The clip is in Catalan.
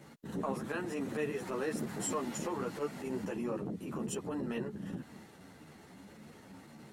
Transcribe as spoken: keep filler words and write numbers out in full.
Els grans imperis de l'est són sobretot d'interior i, conseqüentment,